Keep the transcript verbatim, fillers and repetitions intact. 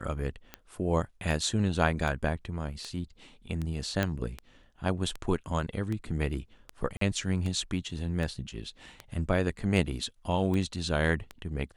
of it, for as soon as I got back to my seat in the assembly, I was put on every committee for answering his speeches and messages, and by the committees always desired to make